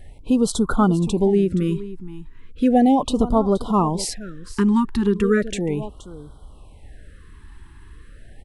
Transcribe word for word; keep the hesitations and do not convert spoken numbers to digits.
He was too cunning to believe me. He went out to the public house and looked at a directory.